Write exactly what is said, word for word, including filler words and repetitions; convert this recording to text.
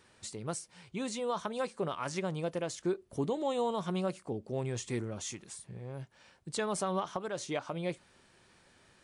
しています。友人は歯磨き粉の味が苦手らしく、子供用の歯磨き粉を購入しているらしいですね。内山さんは歯ブラシや歯磨き